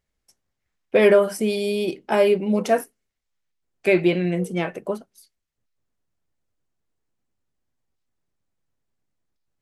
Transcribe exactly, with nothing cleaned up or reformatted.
pero sí hay muchas que vienen a enseñarte cosas.